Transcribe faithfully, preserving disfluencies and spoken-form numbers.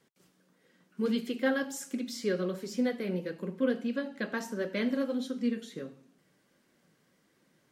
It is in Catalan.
Modificar l'adscripció de l'Oficina Tècnica Corporativa que passa a dependre de la Subdirecció.